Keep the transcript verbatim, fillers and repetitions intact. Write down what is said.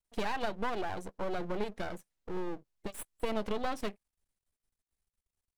bloquear las bolas o las bolitas, o pues, en otros lados se